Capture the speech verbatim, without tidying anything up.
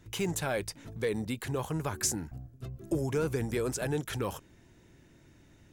Kindheit, wenn die Knochen wachsen. Oder wenn wir uns einen Knochen